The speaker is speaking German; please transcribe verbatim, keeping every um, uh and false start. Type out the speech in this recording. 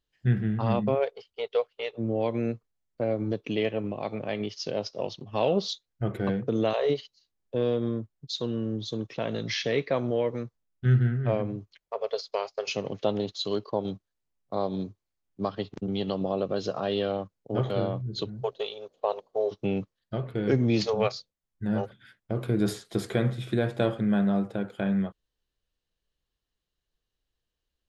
Mhm, mhm. Aber ich gehe doch jeden Morgen äh, mit leerem Magen eigentlich zuerst aus dem Haus. Hab Okay. vielleicht ähm, so einen, so einen kleinen Shake am Morgen. Mhm, mhm. Ähm, aber das war's dann schon. Und dann, wenn ich zurückkomme, ähm, mache ich mir normalerweise Eier Okay, oder so okay. Proteinpfannkuchen, Okay. irgendwie sowas. Ja, Ja. okay, das, das könnte ich vielleicht auch in meinen Alltag reinmachen.